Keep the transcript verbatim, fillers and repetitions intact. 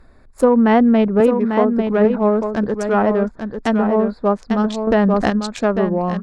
So man made way so before the grey horse and its rider, and the horse was much spent and travel-worn.